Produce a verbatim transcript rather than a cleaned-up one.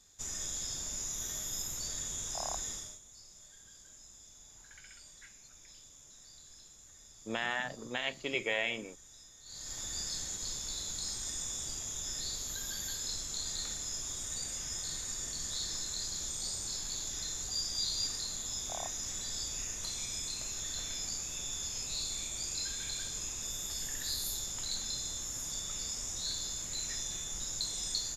मैं मैं एक्चुअली गया ही नहीं।